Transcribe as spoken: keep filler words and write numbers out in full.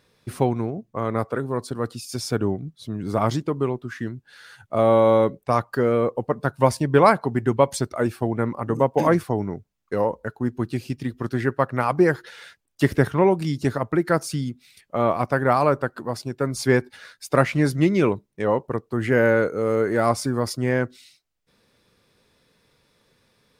iPhoneu na trh v roce dva tisíce sedm, v září to bylo, tuším, tak, tak vlastně byla jakoby doba před iPhonem a doba po iPhoneu, jo, jakoby po těch chytrých, protože pak náběh těch technologií, těch aplikací uh, a tak dále, tak vlastně ten svět strašně změnil, jo, protože uh, já si vlastně